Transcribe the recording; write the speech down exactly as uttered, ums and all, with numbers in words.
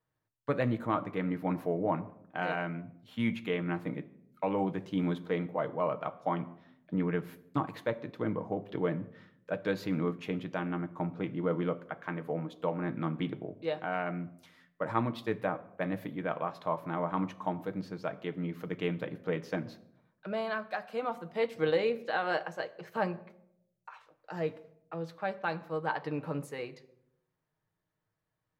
But then you come out the game and you've won four one. Um, yeah. Huge game, and I think it, although the team was playing quite well at that point, and you would have not expected to win, but hoped to win, that does seem to have changed the dynamic completely, where we look at kind of almost dominant and unbeatable. Yeah. Um, but how much did that benefit you, that last half an hour? How much confidence has that given you for the games that you've played since? I mean, I, I came off the pitch relieved. I was, I was like, thank, like, I was quite thankful that I didn't concede.